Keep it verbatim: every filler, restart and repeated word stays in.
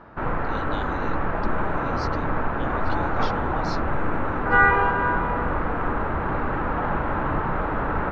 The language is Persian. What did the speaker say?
در نهایت طوری است که عملکرد شما آسیب می‌بیند.